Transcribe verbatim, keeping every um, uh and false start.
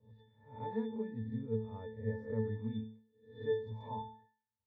I'm not going to do the podcast every week just to talk.